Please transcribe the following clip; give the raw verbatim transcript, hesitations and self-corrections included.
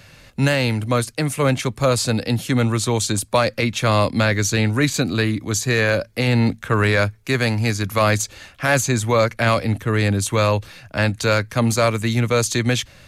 named most influential person in human resources by H R Magazine, recently was here in Korea giving his advice, has his work out in Korean as well, and uh, comes out of the University of Michigan.